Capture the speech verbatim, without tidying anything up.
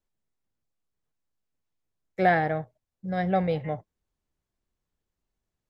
Claro, no es lo mismo.